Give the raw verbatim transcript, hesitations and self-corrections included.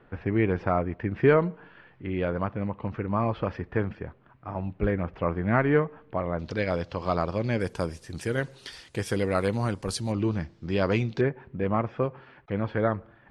recibir esa distinción y además tenemos confirmado su asistencia a un pleno extraordinario para la entrega de estos galardones, de estas distinciones que celebraremos el próximo lunes, día veinte de marzo, que no serán